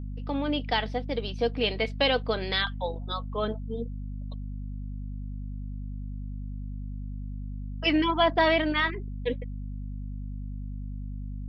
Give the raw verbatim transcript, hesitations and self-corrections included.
Comunicarse a servicio de clientes, pero con Apple, no con... Pues no vas a ver nada.